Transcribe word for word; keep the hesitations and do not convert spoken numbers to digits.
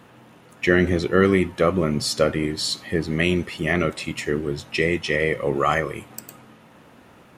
During his early Dublin studies his main piano teacher was J. J. O'Reilly.